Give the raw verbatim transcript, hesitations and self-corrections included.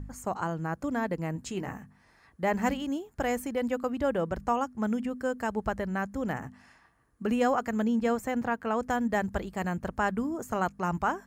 soal Natuna dengan Cina. Dan hari ini Presiden Joko Widodo bertolak menuju ke Kabupaten Natuna. Beliau akan meninjau sentra kelautan dan perikanan terpadu Selat Lampa